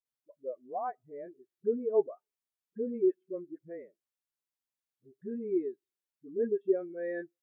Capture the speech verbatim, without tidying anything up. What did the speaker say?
the right hand is Kunioba. Kuni is from Japan. And Kuni is a tremendous young man.